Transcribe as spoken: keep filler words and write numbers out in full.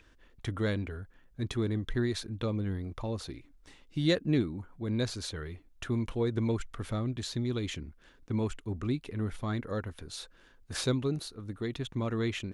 to grandeur, and to an imperious and domineering policy. He yet knew, when necessary, to employ the most profound dissimulation, the most oblique and refined artifice, the semblance of the greatest moderation